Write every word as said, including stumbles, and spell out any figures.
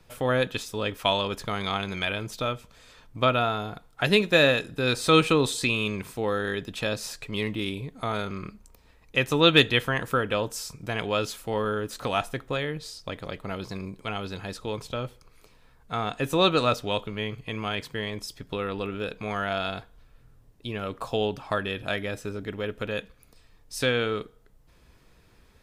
for it just to like follow what's going on in the meta and stuff. But uh, I think that the social scene for the chess community, um, it's a little bit different for adults than it was for Scholastic players. Like like when I was in when I was in high school and stuff, uh, it's a little bit less welcoming in my experience. People are a little bit more, uh, you know, cold-hearted, I guess is a good way to put it. So